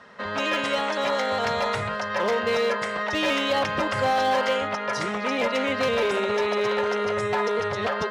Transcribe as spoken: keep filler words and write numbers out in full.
पिया ओने पिया पुकारे झिरी रे रे।